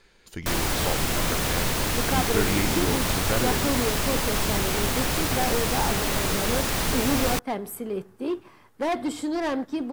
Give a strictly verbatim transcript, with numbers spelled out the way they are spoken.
figure Japoniya temsil etdik ve düşünürüm ki